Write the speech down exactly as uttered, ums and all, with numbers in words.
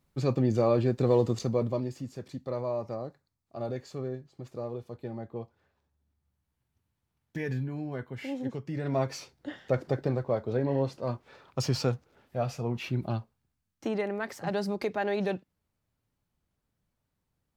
Musí na to mít záležet, trvalo to třeba dva měsíce příprava a tak. A na Dexovi jsme strávili fakt jenom jako pět dnů, jako, jako týden max. Tak, tak ten taková jako zajímavost a asi se, já se loučím a... Týden max a dozvuky panují do...